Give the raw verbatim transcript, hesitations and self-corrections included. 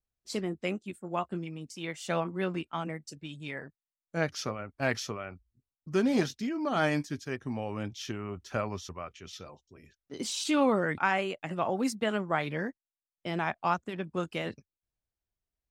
And thank you for welcoming me to your show. I'm really honored to be here. Excellent. Excellent. Denise, do you mind to take a moment to tell us about yourself, please? Sure. I have always been a writer, and I authored a book at